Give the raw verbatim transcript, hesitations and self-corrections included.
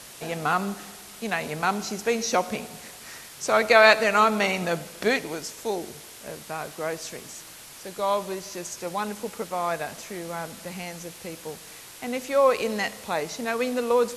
Your mum, you know, your mum, she's been shopping. So I go out there and I mean the boot was full of uh, groceries. So God was just a wonderful provider through um, the hands of people. And if you're in that place, you know, when the Lord's